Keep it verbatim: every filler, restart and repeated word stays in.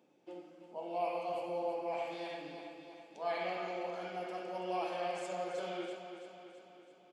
والله غفور رحيم. واعلموا أن تقوى الله عز وجل